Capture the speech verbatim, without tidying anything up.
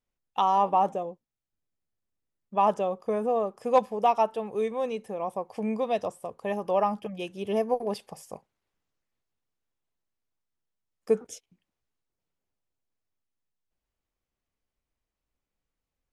아, 맞아. 맞아. 그래서 그거 보다가 좀 의문이 들어서 궁금해졌어. 그래서 너랑 좀 얘기를 해보고 싶었어. 그치?